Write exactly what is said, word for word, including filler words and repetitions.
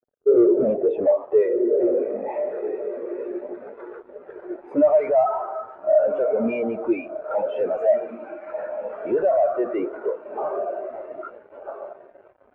見えてしまって、つながりがちょっと見えにくいかもしれません。ユダが出ていくと、